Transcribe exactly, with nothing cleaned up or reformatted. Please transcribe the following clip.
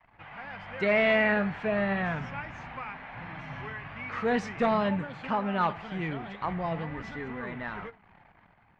Damn, fam. Chris Dunn coming up huge. I'm loving this dude right now.